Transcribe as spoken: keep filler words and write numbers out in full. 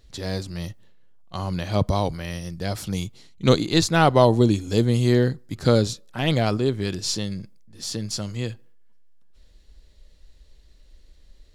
Jasmine um, to help out, man. And definitely, you know, it's not about really living here because I ain't got to live here to send, to send some here.